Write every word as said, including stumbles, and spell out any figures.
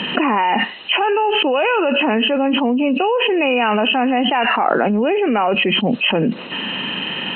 凯，川东所有的城市跟重庆都是那样的上山下坎的，你为什么要去重庆？